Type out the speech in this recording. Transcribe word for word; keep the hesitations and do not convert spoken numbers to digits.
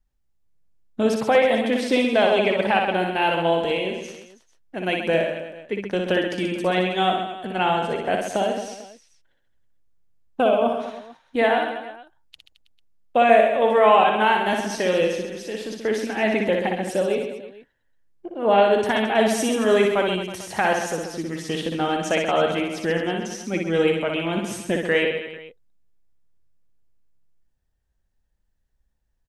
It was quite interesting that like it would happen on that of all days. And like the I think the thirteenth lining up, and then I was like, that's sus. So yeah. But overall, I'm not necessarily a superstitious person. I think they're kind of silly. A lot of the time, I've seen really funny tests of superstition though in psychology experiments, like really funny ones. They're great.